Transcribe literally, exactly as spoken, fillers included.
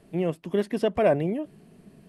Niños, ¿tú crees que sea para niños?